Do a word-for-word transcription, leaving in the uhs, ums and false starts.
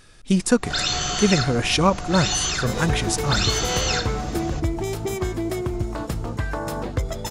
He took it, giving her a sharp glance from anxious eyes.